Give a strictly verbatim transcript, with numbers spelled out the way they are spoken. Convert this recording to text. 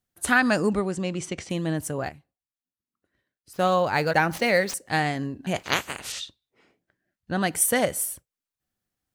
time my Uber was maybe sixteen minutes away. So I go downstairs and I hit Ash. And I'm like, sis,